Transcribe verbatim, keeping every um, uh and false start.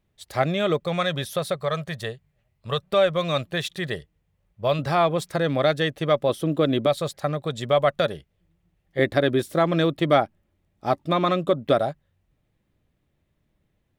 ସ୍ଥାନୀୟ ଲୋକମାନେ ବିଶ୍ୱାସ କରନ୍ତି ଯେ ମୃତ ଏବଂ ଅନ୍ତ୍ୟେଷ୍ଟିରେ ବନ୍ଧା ଅବସ୍ଥାରେ ମରାଯାଇଥିବା ପଶୁଙ୍କ ନିବାସ ସ୍ଥାନକୁ ଯିବା ବାଟରେ ଏଠାରେ ବିଶ୍ରାମ ନେଉଥିବା ଆତ୍ମାମାନଙ୍କ ଦ୍ୱାରା